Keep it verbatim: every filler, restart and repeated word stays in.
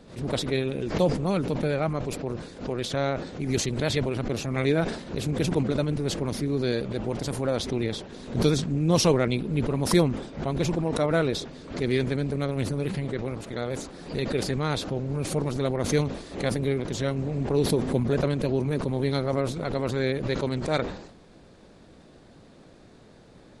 Es casi que el top, ¿no? El tope de gama, pues por, por esa idiosincrasia, por esa personalidad, es un queso completamente desconocido de, de puertas afuera de Asturias. Entonces no sobra ni, ni promoción para un queso como el Cabrales, que evidentemente es una denominación de origen que, bueno, pues que cada vez eh, crece más, con unas formas de elaboración que hacen que, que sea un, un producto completamente gourmet, como bien acabas, acabas de, de comentar.